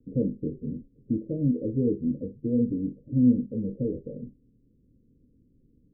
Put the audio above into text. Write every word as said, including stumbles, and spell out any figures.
competition, he found a version of Burnby's Hanging on the Telephone.